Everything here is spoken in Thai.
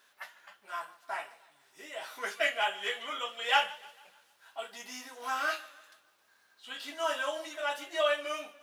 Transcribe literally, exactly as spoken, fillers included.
งานแต่งเฮียไม่ใช่งานเลี้ยงรุ่นโรงเรียนเอาดีๆดีวะช่วยคิดหน่อยแล้วมีเวลาทีเดียวเองมึง